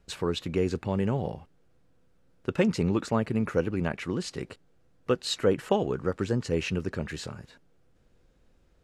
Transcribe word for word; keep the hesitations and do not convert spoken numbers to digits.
for us to gaze upon in awe. The painting looks like an incredibly naturalistic, but straightforward representation of the countryside.